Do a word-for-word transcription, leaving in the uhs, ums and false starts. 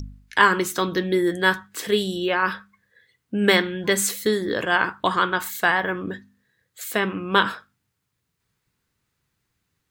Aniston Demina trea, Mendes fyra och Hanna Färm femma.